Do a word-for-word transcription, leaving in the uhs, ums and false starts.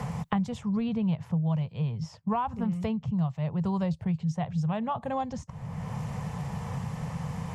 and just reading it for what it is, rather than mm. thinking of it with all those preconceptions of, I'm not going to understand